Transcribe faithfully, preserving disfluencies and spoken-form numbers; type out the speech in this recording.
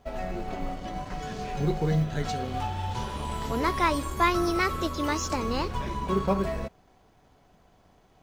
俺これに炊いちゃうな。お腹いっぱいになってきましたね。これ食べて。